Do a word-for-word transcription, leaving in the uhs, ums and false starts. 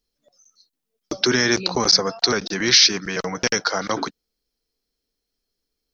mu turere twose abaturage bishimiye umutekano ku